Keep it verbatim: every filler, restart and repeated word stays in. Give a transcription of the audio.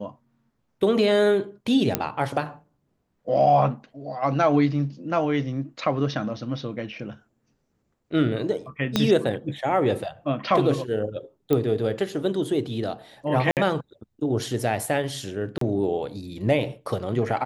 冬天低一点吧，二十八。哇哇，那我已经那我已经差不多想到什么时候该去了。嗯，那 OK，继续。一月份、十二月份，嗯，差这不多。个是对对对，这是温度最低的。然 OK，后曼谷温度是在三十度以内，可能就是